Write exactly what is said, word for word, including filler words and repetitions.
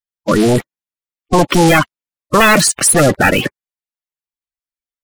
Lukija Lars Söberg.